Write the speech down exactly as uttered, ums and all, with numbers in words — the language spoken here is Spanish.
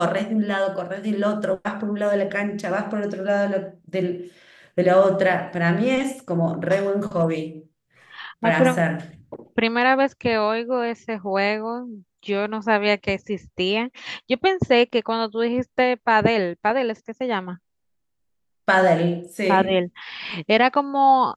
corres de un lado, corres del otro, vas por un lado de la cancha, vas por otro lado de la, del- de la otra. Para mí es como re buen hobby Ay, para pero hacer. primera vez que oigo ese juego, yo no sabía que existía. Yo pensé que cuando tú dijiste padel, padel es que se llama, Padel, sí. padel, era como